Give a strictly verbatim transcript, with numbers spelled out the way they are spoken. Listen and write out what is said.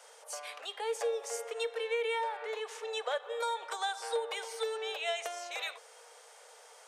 Неказист, неприверядлив, ни в одном глазу безумия серебро.